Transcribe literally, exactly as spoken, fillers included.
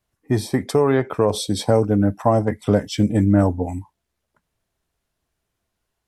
His Victoria Cross is held in a private collection in Melbourne.